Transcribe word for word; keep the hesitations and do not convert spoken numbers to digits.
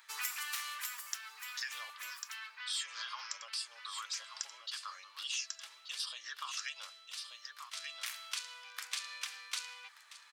Kevin Bloom, survivant d'un accident de voiture provoqué par une biche, effrayé par Drine, effrayé par Drine.